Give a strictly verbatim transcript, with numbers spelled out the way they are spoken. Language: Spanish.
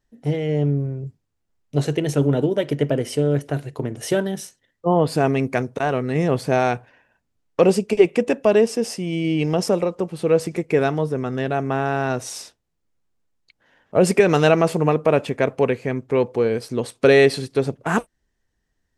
Em, no sé, ¿tienes alguna duda? ¿Qué te pareció estas recomendaciones? No, o sea, me encantaron, ¿eh? O sea, ahora sí que, ¿qué te parece si más al rato, pues ahora sí que quedamos de manera más, ahora sí que de manera más formal para checar, por ejemplo, pues los precios y todo eso? Ah,